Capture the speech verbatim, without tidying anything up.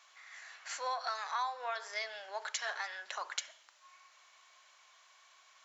For an hour they walked and talked.